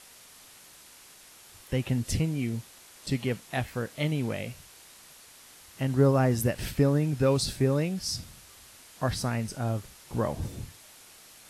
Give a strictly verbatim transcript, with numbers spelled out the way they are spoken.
they continue to give effort anyway and realize that feeling those feelings are signs of growth.